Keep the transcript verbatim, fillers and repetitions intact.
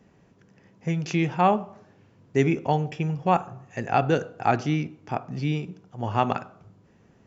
Heng Chee How David Ong Kim Huat and Abdul Aziz Pakkeer Mohamed